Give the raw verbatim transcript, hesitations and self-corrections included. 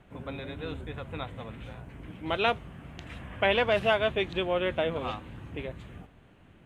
वो बंदे रहते हैं, उसके हिसाब से नाश्ता बनता है। मतलब पहले पैसे अगर फिक्स डिपॉजिट टाइप होगा, ठीक है।